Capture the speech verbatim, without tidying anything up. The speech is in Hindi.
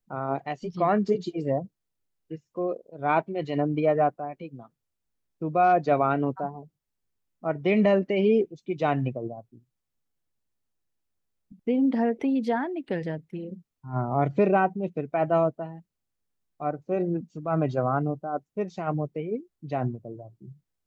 आ, ऐसी जी। कौन सी चीज है जिसको रात में जन्म दिया जाता है, ठीक ना, सुबह जवान होता है और दिन ढलते ही उसकी जान निकल जाती है। दिन ढलते ही जान निकल जाती है। हाँ, और फिर रात में फिर पैदा होता है और फिर सुबह में जवान होता है, फिर शाम होते ही जान निकल जाती है।